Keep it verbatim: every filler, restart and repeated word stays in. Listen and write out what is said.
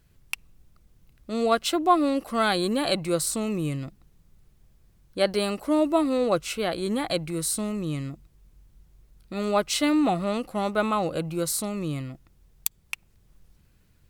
Nwɔtwe bɔ ho nkron a yenya aduɔson mmienu. Yɛde nkron bɔ ho nwɔtwe a yenya aduɔson mmienu. Nwɔtwe mmɔ ho nkron bɛma wo aduɔson mmienu.